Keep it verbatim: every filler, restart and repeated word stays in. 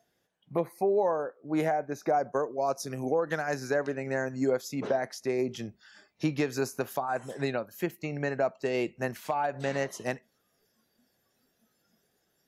before we had this guy, Burt Watson, who organizes everything there in the U F C backstage, and he gives us the five, you know, the fifteen minute update, and then five minutes, and